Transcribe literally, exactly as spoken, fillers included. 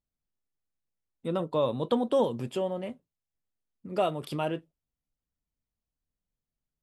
いや、なんか、もともと部長のね、がもう決まる。